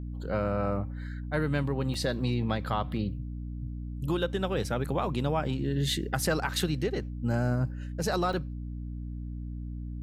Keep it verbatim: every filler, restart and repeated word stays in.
Uh, I remember when you sent me my copy, gulat din ako eh. Sabi ko, wow, ginawa. Accel actually did it. Na, kasi a lot of